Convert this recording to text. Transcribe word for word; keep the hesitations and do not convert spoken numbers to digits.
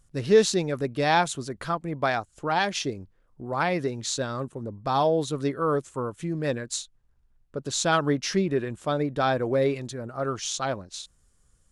The hissing of the gas was accompanied by a thrashing, writhing sound from the bowels of the earth for a few minutes, but the sound retreated and finally died away into an utter silence.